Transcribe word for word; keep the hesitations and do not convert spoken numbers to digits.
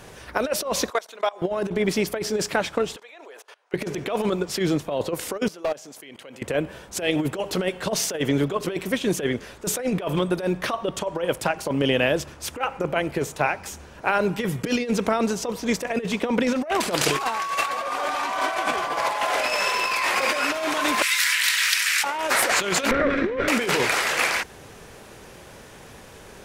And let's ask the question about why the B B C is facing this cash crunch to begin with. Because the government that Susan's part of froze the licence fee in twenty ten, saying we've got to make cost savings, we've got to make efficiency savings. The same government that then cut the top rate of tax on millionaires, scrapped the banker's tax, and give billions of pounds in subsidies to energy companies and rail companies. Susan?